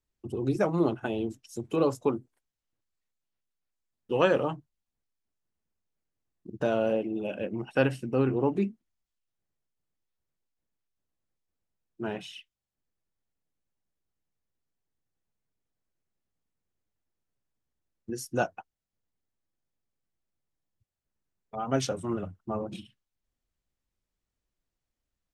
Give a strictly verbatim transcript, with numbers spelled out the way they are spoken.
جديد عموما يعني في البطولة وفي كله. صغير اه. انت المحترف في الدوري الأوروبي. ماشي. لسه لا. ما عملش أظن، لا ما عملش.